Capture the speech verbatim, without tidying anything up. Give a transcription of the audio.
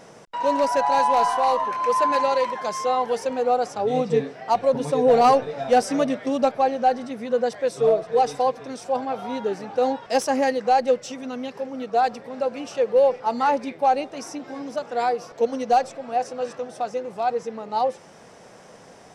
Quando você traz o asfalto, você melhora a educação, você melhora a saúde, a produção rural e, acima de tudo, a qualidade de vida das pessoas. O asfalto transforma vidas. Então, essa realidade eu tive na minha comunidade quando alguém chegou há mais de quarenta e cinco anos atrás. Comunidades como essa nós estamos fazendo várias em Manaus.